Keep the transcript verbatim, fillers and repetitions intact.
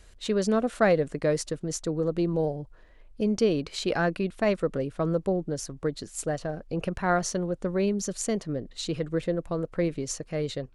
She was not afraid of the ghost of Mister Willoughby Maule. Indeed, she argued favourably from the baldness of Bridget's letter in comparison with the reams of sentiment she had written upon the previous occasion.